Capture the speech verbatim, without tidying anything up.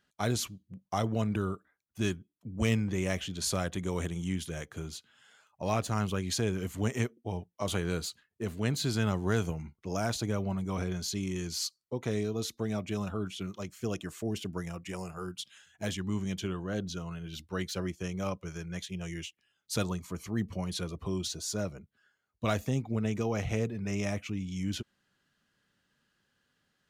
I just I wonder that when they actually decide to go ahead and use that, because a lot of times, like you said, if when it, well, I'll say this: if Wentz is in a rhythm, the last thing I want to go ahead and see is, okay, let's bring out Jalen Hurts and like feel like you're forced to bring out Jalen Hurts as you're moving into the red zone, and it just breaks everything up. And then next thing you know, you're settling for three points as opposed to seven. But I think when they go ahead and they actually use